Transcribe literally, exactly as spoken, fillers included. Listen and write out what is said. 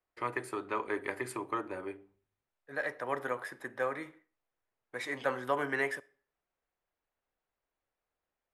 شو هتكسب الدو... هتكسب الكرة الذهبية. لا انت برضه لو كسبت الدوري، ماشي، انت مش ضامن مين هيكسب.